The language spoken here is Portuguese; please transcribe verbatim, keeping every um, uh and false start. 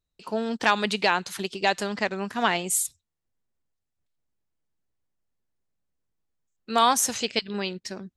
Com um trauma de gato. Falei que gato eu não quero nunca mais. Nossa, fica muito.